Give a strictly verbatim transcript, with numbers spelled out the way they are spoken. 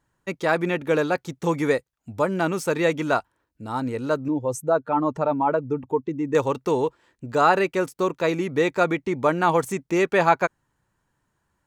ಮನೆ ಕ್ಯಾಬಿನೆಟ್ಗಳೆಲ್ಲ ಕಿತ್ಹೋಗಿವೆ, ಬಣ್ಣನೂ ಸರ್ಯಾಗಿಲ್ಲ. ನಾನ್ ಎಲ್ಲದ್ನೂ ಹೊಸ್ದಾಗ್ ಕಾಣೋ ಥರ ಮಾಡಕ್ ದುಡ್ಡ್ ಕೊಟ್ಟಿದ್ದಿದ್ದೇ ಹೊರ್ತು ಗಾರೆ ಕೆಲ್ಸ್ದೋರ್ ಕೈಲಿ ಬೇಕಾಬಿಟ್ಟಿ ಬಣ್ಣ ಹೊಡ್ಸಿ ತೇಪೆ ಹಾಕಕ್